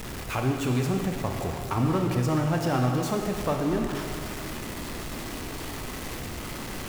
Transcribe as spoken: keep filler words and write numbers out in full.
다른 쪽이 선택받고 아무런 개선을 하지 않아도 선택받으면